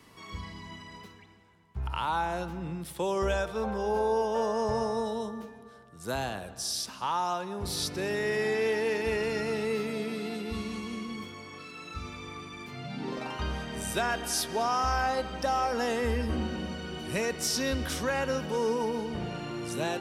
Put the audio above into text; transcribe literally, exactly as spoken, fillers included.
And forevermore, that's how you'll stay. That's why, darling, it's incredible that